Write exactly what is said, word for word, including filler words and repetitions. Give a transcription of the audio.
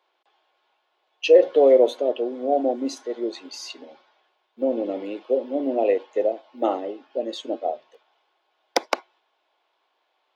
Certo ero stato un uomo misteriosissimo, non un amico, non una lettera, mai, da nessuna parte.